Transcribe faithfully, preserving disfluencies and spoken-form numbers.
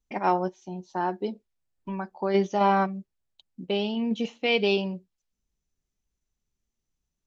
legal, assim, sabe? Uma coisa bem diferente.